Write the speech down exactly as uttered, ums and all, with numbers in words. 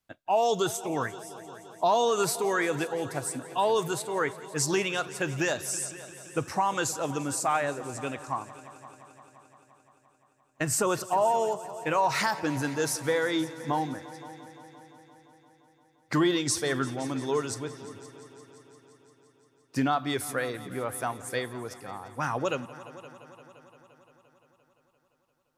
And all the stories, all of the story of the Old Testament, all of the story is leading up to this, the promise of the Messiah that was going to come. And so it's all, it all happens in this very moment. Greetings, favored woman, the Lord is with you. Do not be afraid, you have found favor with God. Wow, what a,